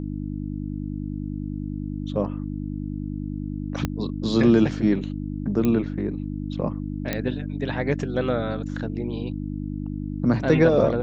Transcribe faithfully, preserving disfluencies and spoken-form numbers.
صح. ظ- ظل الفيل. ظل الفيل. صح. يعني دي, دي الحاجات اللي انا بتخليني ايه، اندم محتاجة. على